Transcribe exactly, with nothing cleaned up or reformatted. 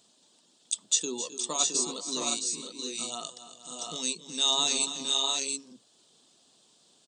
to approximately uh, zero point nine nine